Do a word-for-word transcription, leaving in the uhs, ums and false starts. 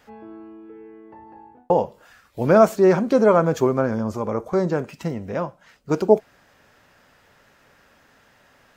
오메가삼에 함께 들어가면 좋을 만한 영양소가 바로 코엔자임 큐 텐인데요. 이것도 꼭